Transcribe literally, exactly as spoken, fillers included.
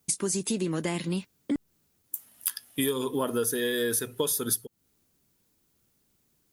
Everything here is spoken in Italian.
Dispositivi moderni? Io, guarda, se, se posso rispondere.